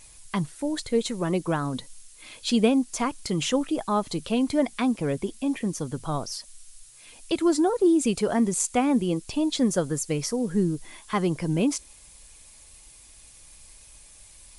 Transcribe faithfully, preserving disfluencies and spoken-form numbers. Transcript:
and forced her to run aground. She then tacked and shortly after came to an anchor at the entrance of the pass. It was not easy to understand the intentions of this vessel who, having commenced